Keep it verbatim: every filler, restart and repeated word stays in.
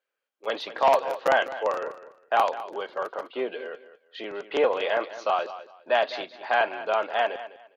When she called her friend for help with her computer, she repeatedly emphasized that she hadn't done anything.